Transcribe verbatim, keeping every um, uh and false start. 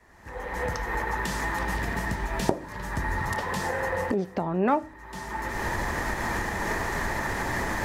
il tonno,